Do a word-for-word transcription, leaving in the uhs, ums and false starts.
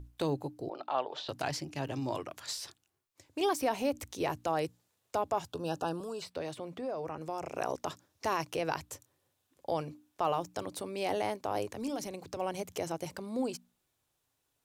toukokuun alussa taisin käydä Moldovassa. Millaisia hetkiä tai tapahtumia tai muistoja sun työuran varrelta tämä kevät on palauttanut sun mieleen? Tai, tai millaisia niin kuin, tavallaan hetkiä sä oot ehkä muist,